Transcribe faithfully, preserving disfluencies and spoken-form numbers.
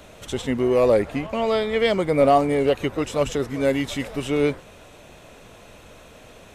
Wcześniej były alejki, no ale nie wiemy generalnie, w jakich okolicznościach zginęli ci, którzy